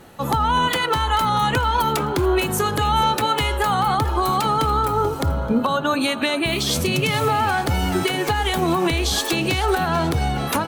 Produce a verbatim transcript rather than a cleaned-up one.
حال من آرام بی تو داغون داغون بالوی بهشتی من دلبر اون مشکی من